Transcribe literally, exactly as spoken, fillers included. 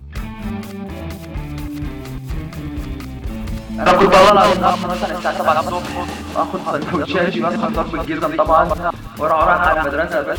انا كنت والله الامر مثلا الساعه سبعة الصبح واخد سندوتشاتي وادخل ضرب الجزم طبعا واروح رايح على المدرسه. بس